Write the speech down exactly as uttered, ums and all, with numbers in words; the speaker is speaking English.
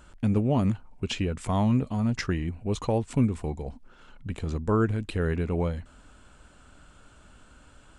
and the one which he had found on a tree was called Fundevogel, because a bird had carried it away.